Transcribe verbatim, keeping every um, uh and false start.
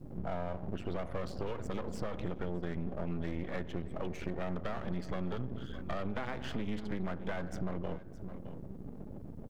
uh, which was our first thought. It's a little circular building on the edge of Old Street Roundabout in East London. Um, that actually used to be my dad's mobile